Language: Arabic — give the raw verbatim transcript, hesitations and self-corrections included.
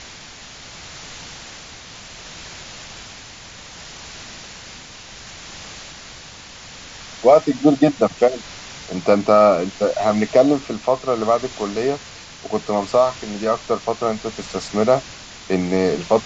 وقت كبير جدا فعلا. انت انت انت احنا بنتكلم في الفتره اللي بعد الكليه، وكنت بنصحك ان دي اكتر فتره انت تستثمرها، ان الفتره